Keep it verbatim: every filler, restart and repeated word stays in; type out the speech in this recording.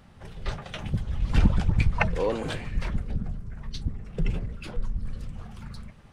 Yun.